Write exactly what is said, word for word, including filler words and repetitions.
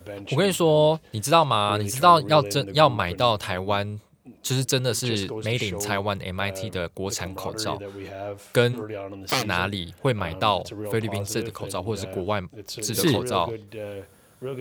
我跟你说，你知道吗？你知道要真要买到台湾，就是真的是 Made in Taiwan M I T 的国产口罩，跟哪里会买到菲律宾制的口罩，或者是国外制的口罩？